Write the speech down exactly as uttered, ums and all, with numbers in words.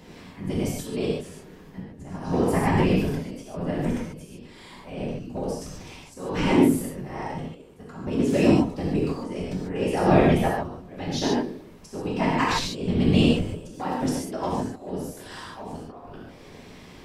the estimate, the whole secondary fertility or the fertility uh, cost. So hence, uh, the campaign is very important because it raises awareness about prevention, so we can actually eliminate eighty-five percent of the cause